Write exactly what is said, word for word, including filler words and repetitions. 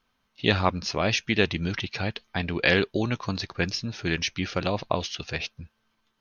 Hier haben zwei Spieler die Möglichkeit, ein Duell ohne Konsequenzen für den Spielverlauf auszufechten.